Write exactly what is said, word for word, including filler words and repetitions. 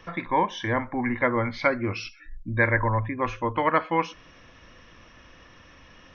Se han publicado ensayos de reconocidos fotógrafos